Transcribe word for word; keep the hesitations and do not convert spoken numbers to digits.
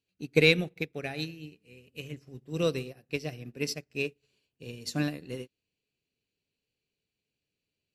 y creemos que por ahí eh, es el futuro de aquellas empresas que eh, son... La,